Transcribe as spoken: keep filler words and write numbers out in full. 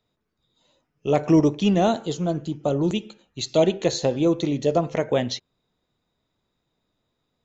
La cloroquina és un antipalúdic històric que s'havia utilitzat amb freqüència.